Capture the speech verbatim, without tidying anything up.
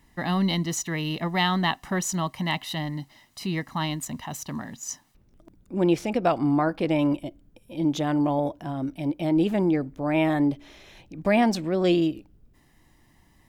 your own industry around that personal connection to your clients and customers? When you think about marketing in general, um, and, and even your brand, brands really